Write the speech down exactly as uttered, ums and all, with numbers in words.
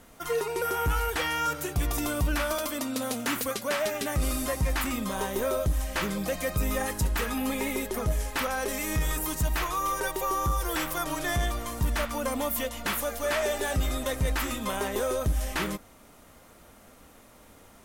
Kwena indeketi mayo indeketi ya chetemwiko twali suchapura puru ife mune tutapura mofye ife kwena indeketi mayo